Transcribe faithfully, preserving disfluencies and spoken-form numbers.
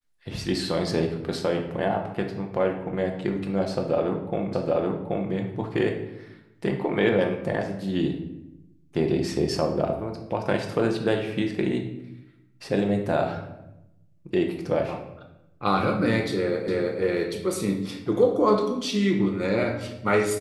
restrições aí que o pessoal impõe, ah, porque tu não pode comer aquilo que não é saudável, com saudável comer, porque tem que comer, velho, não tem essa de querer ser saudável. O importante é tu fazer atividade física e se alimentar. E aí, o que que tu acha? Ah, realmente, é, é, é tipo assim, eu concordo contigo, né? Mas